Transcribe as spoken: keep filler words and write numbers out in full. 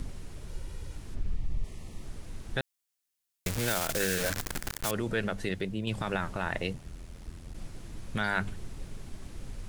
ที่แบบว่าเออเอาดูเป็นแบบศิลปินที่มีความหลากหลายมาก